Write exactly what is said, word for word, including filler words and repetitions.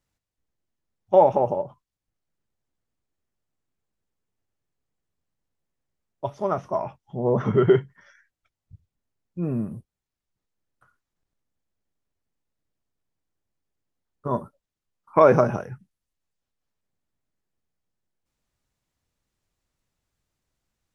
ほうほうほう。あ、そうなんですか。ほう。うん。うん。はいはいはい。